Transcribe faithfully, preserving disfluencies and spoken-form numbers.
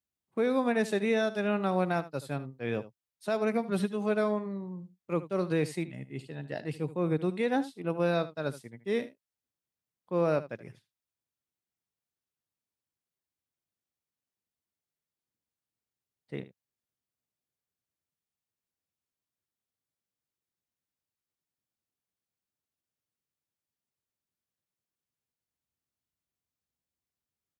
juego merecería tener una buena adaptación de video. O sea, por ejemplo, si tú fueras un productor de cine y te dijeran, ya, elige el juego que tú quieras y lo puedes adaptar al cine, ¿qué juego adaptarías? Sí,